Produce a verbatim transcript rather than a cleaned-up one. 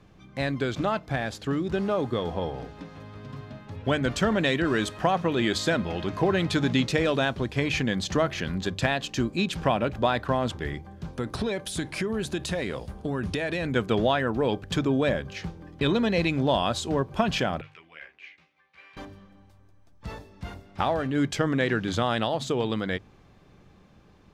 and does not pass through the no-go hole. When the terminator is properly assembled according to the detailed application instructions attached to each product by Crosby, the clip secures the tail or dead end of the wire rope to the wedge, eliminating loss or punch-out of the wedge. Our new terminator design also eliminates